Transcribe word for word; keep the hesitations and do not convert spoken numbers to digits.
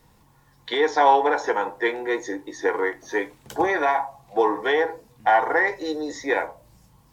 que esa obra se mantenga y se, y se, re, se pueda volver a reiniciar.